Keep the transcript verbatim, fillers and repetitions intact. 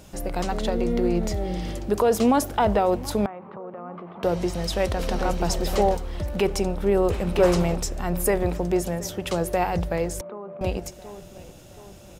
They can actually do it. Because most adults whom I told I wanted to do a business right after campus before getting real employment and saving for business, which was their advice, told me it